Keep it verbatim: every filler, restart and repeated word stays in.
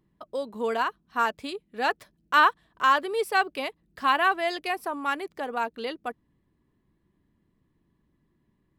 ओ घोड़ा, हाथी, रथ आ आदमीसबकेँ खारा भेलकेँ सम्मानित करबाक लेल पठाओल गेल।